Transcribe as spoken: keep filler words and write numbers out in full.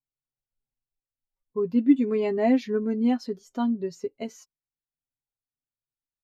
Au début du Moyen Âge, l'aumônière se distingue de ses s.